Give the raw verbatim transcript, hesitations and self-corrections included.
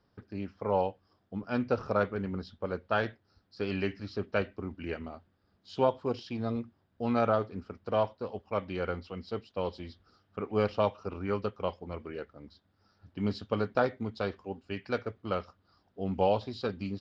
hier vra om in te gryp in die munisipaliteit se elektrisiteitsprobleme. Swak voorsiening, onderhoud en vertraagde opgraderings van substasies veroorsaak gereelde kragonderbrekings. Die munisipaliteit moet sy grondwetlike plig om basiese dienste